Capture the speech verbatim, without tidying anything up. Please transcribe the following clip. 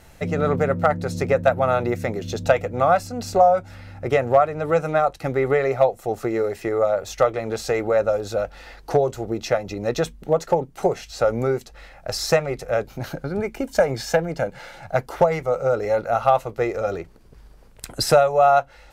Take a little bit of practice to get that one under your fingers. Just take it nice and slow. Again, writing the rhythm out can be really helpful for you if you are struggling to see where those uh, chords will be changing. They're just what's called pushed, so moved a semi, uh, I keep saying semitone, a quaver early, a, a half a beat early. So uh,